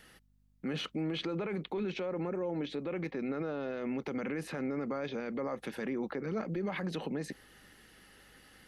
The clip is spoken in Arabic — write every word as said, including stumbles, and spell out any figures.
مش مش لدرجة كل شهر مرة، ومش لدرجة ان انا متمرسها ان انا بقى بلعب في فريق وكده، لا بيبقى حجز خماسي.